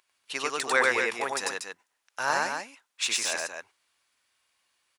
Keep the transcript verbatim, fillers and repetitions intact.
He looked to where he had pointed. "I?" she said.